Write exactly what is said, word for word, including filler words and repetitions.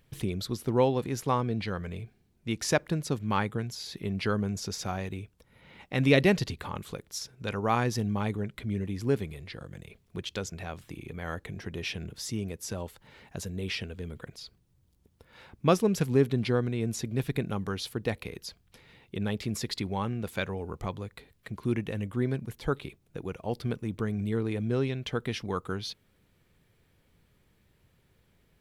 themes was the role of Islam in Germany, the acceptance of migrants in German society, and the identity conflicts that arise in migrant communities living in Germany, which doesn't have the American tradition of seeing itself as a nation of immigrants. Muslims have lived in Germany in significant numbers for decades. In nineteen sixty-one, the Federal Republic concluded an agreement with Turkey that would ultimately bring nearly a million Turkish workers